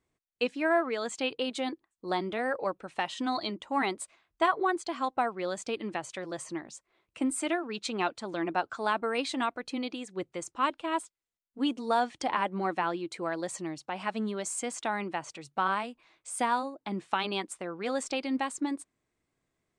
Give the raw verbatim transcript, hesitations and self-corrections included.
If you're a real estate agent, lender, or professional in Torrance that wants to help our real estate investor listeners, consider reaching out to learn about collaboration opportunities with this podcast. We'd love to add more value to our listeners by having you assist our investors buy, sell, and finance their real estate investments.